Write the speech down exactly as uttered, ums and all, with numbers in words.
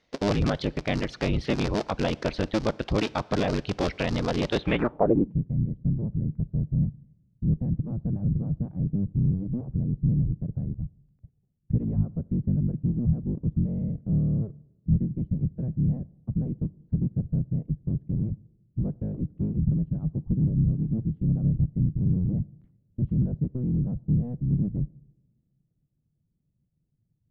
और हिमाचल के कैंडिडेट्स कहीं से भी हो अप्लाई कर सकते हो, बट थोड़ी अपर लेवल की पोस्ट रहने वाली है, तो इसमें जो पढ़े लिखे कैंडिडेट्स हैं वो अप्लाई कर सकते हैं। जो टेंथ पास है, इलेवंथ पास है, आई टी आई की हुई है वो अप्लाई इसमें नहीं कर पाएगा। फिर यहाँ पर तीसरे नंबर की जो है वो उसमें नोटिफिकेशन इस तरह की है, अप्लाई तो सभी कर सकते हैं इस पोस्ट के लिए, बट इसकी इन्फॉर्मेशन आपको खुद लेनी होगी, जो कि शिमला में भर्ती निकली हुई है। तो शिमला से कोई निवासी है वीडियो देख